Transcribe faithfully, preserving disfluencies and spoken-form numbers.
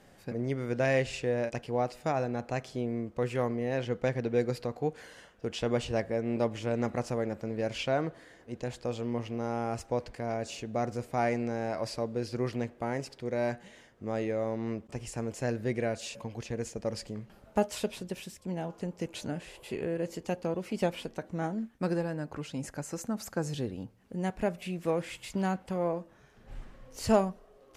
Niby wydaje się takie łatwe, ale na takim poziomie, żeby pojechać do Białegostoku, to trzeba się tak dobrze napracować nad tym wierszem. I też to, że można spotkać bardzo fajne osoby z różnych państw, które mają taki sam cel, wygrać w konkursie recytatorskim. Patrzę przede wszystkim na autentyczność recytatorów i zawsze tak mam. Magdalena Kruszyńska-Sosnowska z jury. Na prawdziwość, na to, co